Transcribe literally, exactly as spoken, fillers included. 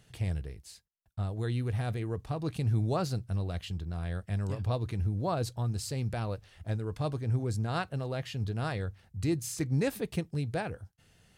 candidates, uh, where you would have a Republican who wasn't an election denier and a yeah. Republican who was on the same ballot, and the Republican who was not an election denier did significantly better